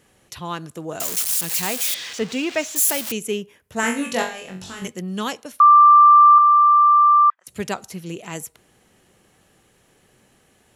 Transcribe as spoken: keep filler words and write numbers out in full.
time of the world, okay? So do your best to stay busy, plan your day and plan it the night before as productively as